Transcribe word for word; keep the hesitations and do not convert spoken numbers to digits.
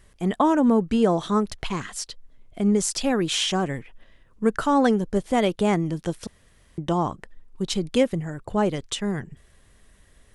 An automobile honked past, and Miss Terry shuddered, recalling the pathetic end of the dog, which had given her quite a turn.